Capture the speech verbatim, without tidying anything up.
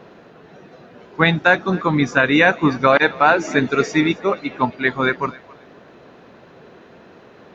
Cuenta con comisaría, juzgado de paz, centro cívico y complejo deportivo.